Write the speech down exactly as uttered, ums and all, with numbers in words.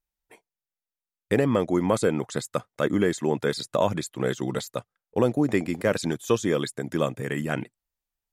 Enemmän kuin masennuksesta tai yleisluonteisesta ahdistuneisuudesta olen kuitenkin kärsinyt sosiaalisten tilanteiden jännitteestä.